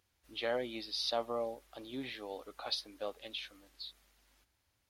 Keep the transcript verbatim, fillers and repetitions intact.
Jarrah uses several unusual or custom-built instruments.